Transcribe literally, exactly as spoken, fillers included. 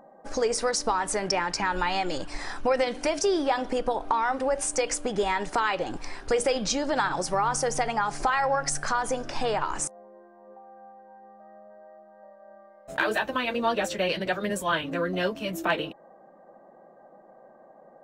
Police response in downtown Miami. More than fifty young people armed with sticks began fighting. Police say juveniles were also setting off fireworks, causing chaos. I was at the Miami Mall yesterday and the government is lying. There were no kids fighting.